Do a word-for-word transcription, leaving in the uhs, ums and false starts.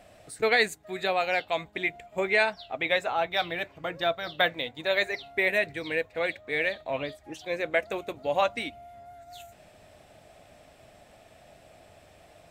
उसको गाइस पूजा वगैरह कंप्लीट हो गया। अभी गाइस आ गया मेरे फेवरेट जहाँ पे बैठने, जिधर गाइस एक पेड़ है जो मेरे फेवरेट पेड़ है, और गाइस इसको ऐसे बैठते हो तो बहुत ही